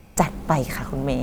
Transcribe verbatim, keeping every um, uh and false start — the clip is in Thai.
จัดไปค่ะคุณเมย์